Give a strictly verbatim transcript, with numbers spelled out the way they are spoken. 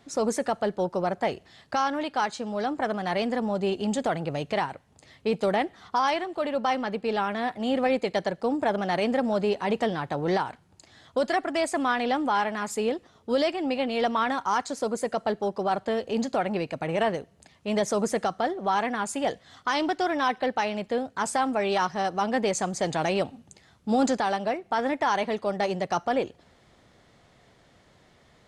சொகுசு கப்பல் போக்குவரத்தை காணொலி காட்சி மூலம் பிரதமர் நரேந்திர மோடி இன்று தொடங்கி வைக்கிறார். இத்துடன் ஆயிரம் கோடி ரூபாய் மதிப்பிலான நீர்வழி திட்டத்திற்கும் பிரதமர் நரேந்திர மோடி அடிக்கல் நாட்ட உள்ளார். உத்தரப்பிரதேச மாநிலம் வாரணாசியில் உலகின் மிக நீளமான ஆற்று சொகுசு கப்பல் போக்குவரத்து இன்று தொடங்கி வைக்கப்படுகிறது. இந்த சொகுசு கப்பல் வாரணாசியில் ஐம்பத்தோரு நாட்கள் பயணித்து அசாம் வழியாக வங்கதேசம் சென்றடையும். மூன்று தளங்கள் பதினெட்டு அறைகள் கொண்ட இந்த கப்பலில்